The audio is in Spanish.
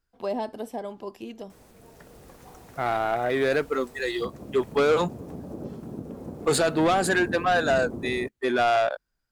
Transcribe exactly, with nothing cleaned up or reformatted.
Puedes atrasar un poquito. Ay, veré, pero mira, yo, yo puedo. O sea, tú vas a hacer el tema de la, de, de la,